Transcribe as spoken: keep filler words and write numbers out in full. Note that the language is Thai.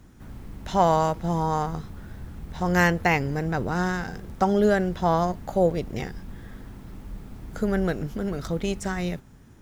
พอพอพองานแต่งมันแบบว่าต้องเลื่อนเพราะโควิดเนี่ยคือมันเหมือนมันเหมือนเขาดีใจอะ